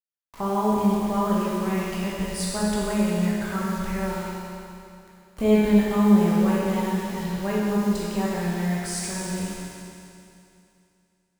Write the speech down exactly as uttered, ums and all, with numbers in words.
All inequality of rank had been swept away in their common peril. They had been only a white man and a white woman together in their extremity.